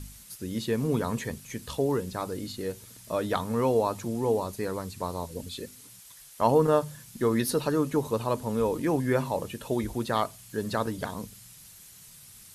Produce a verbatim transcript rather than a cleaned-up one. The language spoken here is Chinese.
死一些牧羊犬去偷人家的一些呃羊肉啊、猪肉啊这些乱七八糟的东西。然后呢，有一次他就就和他的朋友又约好了去偷一户家人家的羊。